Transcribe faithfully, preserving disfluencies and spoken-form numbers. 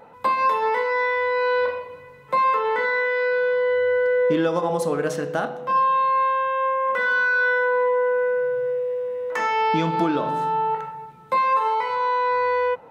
Y luego vamos a volver a hacer tap. Y un pull off.